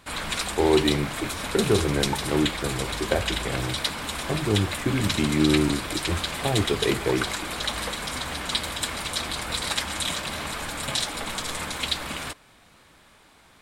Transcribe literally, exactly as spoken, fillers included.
according to the predominant notion of the Vatican, condoms shouldn't be used in spite of H I V.